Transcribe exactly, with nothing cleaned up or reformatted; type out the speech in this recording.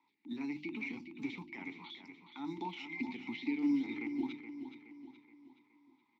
la destitución de sus cargos. Ambos interpusieron el recurso.